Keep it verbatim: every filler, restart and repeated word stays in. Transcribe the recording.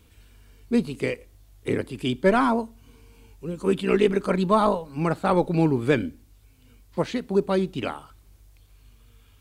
Vedi che era che imparavo, una cosa non libro che arrivavo, mi stavo come lo vento. Forse poi poi tirare.